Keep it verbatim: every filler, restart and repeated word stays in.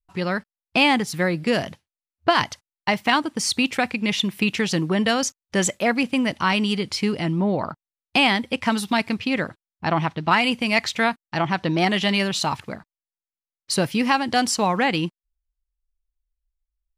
popular, and it's very good. But I found that the speech recognition features in Windows does everything that I need it to and more. And it comes with my computer. I don't have to buy anything extra. I don't have to manage any other software. So if you haven't done so already,